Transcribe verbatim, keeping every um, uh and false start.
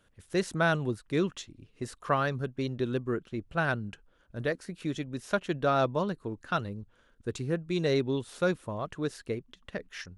If this man was guilty, his crime had been deliberately planned and executed with such a diabolical cunning that he had been able so far to escape detection.